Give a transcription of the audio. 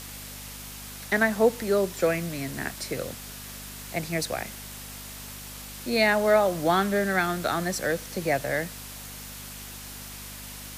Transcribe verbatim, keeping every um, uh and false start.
And I hope you'll join me in that too. And here's why. Yeah, we're all wandering around on this earth together.